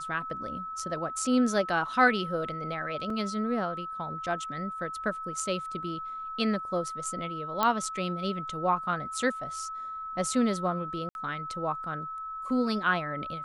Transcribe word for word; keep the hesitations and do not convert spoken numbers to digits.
rapidly, so that what seems like a hardihood in the narrating is in reality calm judgment, for it's perfectly safe to be in the close vicinity of a lava stream and even to walk on its surface, as soon as one would be inclined to walk on cooling iron in